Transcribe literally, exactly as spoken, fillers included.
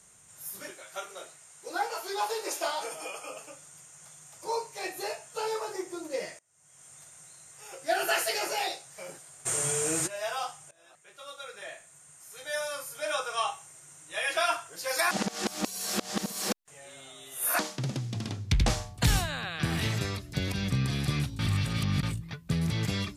滑るから軽くなる。この間すいませんでした。今回絶対うまくいくんでやらさせてください。じゃあやろう。ペットボトルで滑る滑る男やりましょう。よしよしよし。